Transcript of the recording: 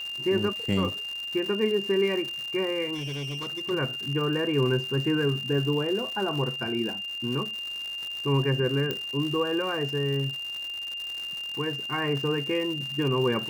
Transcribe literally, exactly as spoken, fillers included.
Siento, Ok. que, siento que yo se le haría, que en ese caso particular, yo le haría una especie de, de duelo a la mortalidad, ¿no? Como que hacerle un duelo a ese, pues a eso de que yo no voy a,